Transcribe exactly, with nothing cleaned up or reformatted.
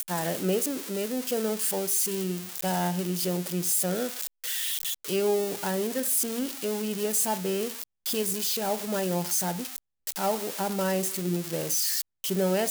cara, mesmo, mesmo que eu não fosse da religião cristã, eu ainda assim eu iria saber que existe algo maior, sabe? Algo a mais que o universo, que não é